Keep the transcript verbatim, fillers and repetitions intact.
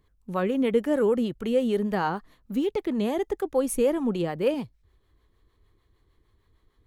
வழி நெடுக ரோடு இப்படியே இருந்தா வீட்டுக்கு நேரத்துக்கு போய் சேர முடியாதே.